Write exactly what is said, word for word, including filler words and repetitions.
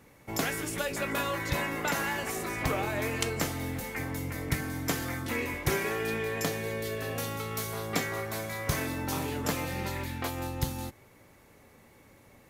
Restless legs a mountain by surprise. Get ready. Are you ready?